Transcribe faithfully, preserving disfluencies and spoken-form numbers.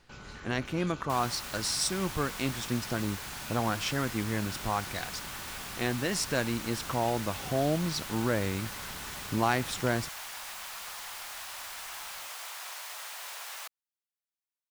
and I came across a super interesting study that I want to share with you here in this podcast. And this study is called the Holmes-Rahe Life Stress